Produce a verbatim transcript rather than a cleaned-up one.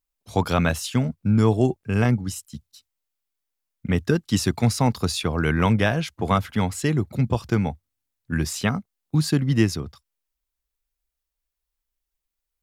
Programmation neuro-linguistique. Méthode qui se concentre sur le langage pour influencer le comportement, le sien ou celui des autres.